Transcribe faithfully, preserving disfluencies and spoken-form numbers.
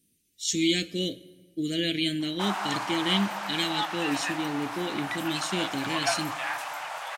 Zuiako udalerrian dago, parkearen arabako isurialdeko informazio eta harrera zentroa.